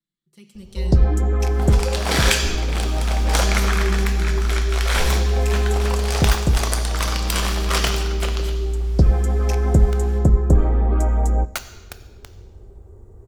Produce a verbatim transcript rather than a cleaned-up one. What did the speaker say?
Tekniker.